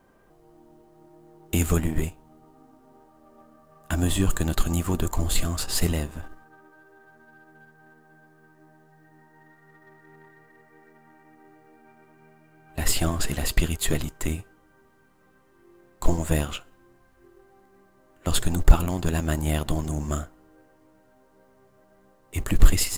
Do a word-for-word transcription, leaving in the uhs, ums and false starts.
évoluer à mesure que notre niveau de conscience s'élève. La science et la spiritualité convergent lorsque nous parlons de la manière dont nos mains, et plus précisément